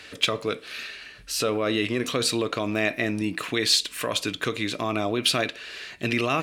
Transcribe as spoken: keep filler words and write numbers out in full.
chocolate. So uh, yeah, you can get a closer look on that and the Quest frosted cookies on our website. And the last